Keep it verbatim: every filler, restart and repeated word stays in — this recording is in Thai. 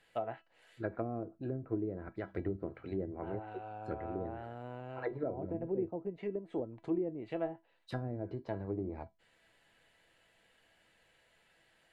ต่อนะแล้วก็เรื่องทุเรียนนะครับอยากไปดูสวนทุเรียนเพราะอ่ไม่เคยสวนาทุเรียนอะไรที่แบบอ๋อจันทบุยังไม่เคยรีเขาขึ้นชื่อเรื่องสวนทุเรียนนี่ใช่ไหมใช่ครับที่จันทบุรีครับ